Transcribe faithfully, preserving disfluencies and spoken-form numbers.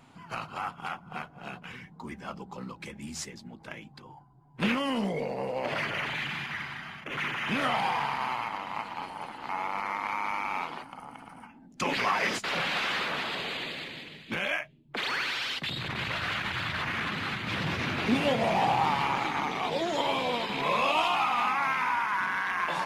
Cuidado con lo que dices, Mutaito. ¡No! ¡Toma esto! ¿Eh?